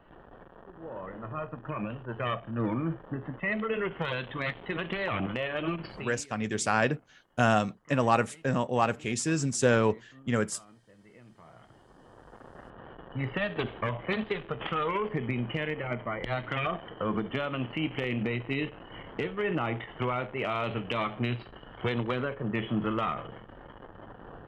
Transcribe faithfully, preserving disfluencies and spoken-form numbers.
War in the House of Commons this afternoon, Mister Chamberlain referred to activity on land, risk on either side, um, in a lot of in a lot of cases, and so you know it's. He said that offensive patrols had been carried out by aircraft over German seaplane bases every night throughout the hours of darkness when weather conditions allowed.